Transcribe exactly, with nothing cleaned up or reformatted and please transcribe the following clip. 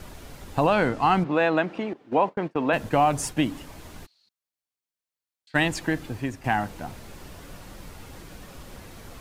Hello, I'm Blair Lemke. Welcome to Let God Speak. Transcript of his character.